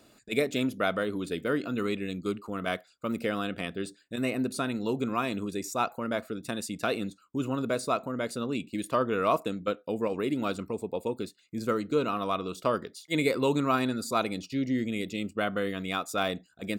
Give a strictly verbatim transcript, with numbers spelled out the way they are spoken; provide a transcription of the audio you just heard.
They get James Bradberry, who is a very underrated and good cornerback from the Carolina Panthers. And then they end up signing Logan Ryan, who is a slot cornerback for the Tennessee Titans, who is one of the best slot cornerbacks in the league. He was targeted often, but overall rating-wise on Pro Football Focus, he's very good on a lot of those targets. You're going to get Logan Ryan in the slot against Juju. You're going to get James Bradberry on the outside against